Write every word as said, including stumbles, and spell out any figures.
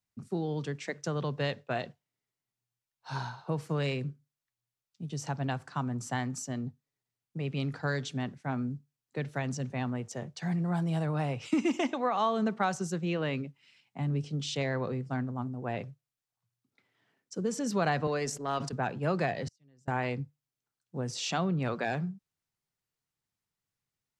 fooled or tricked a little bit, but uh, hopefully you just have enough common sense and maybe encouragement from good friends and family to turn and run the other way. We're all in the process of healing, and we can share what we've learned along the way. So this is what I've always loved about yoga. As soon as I was shown yoga,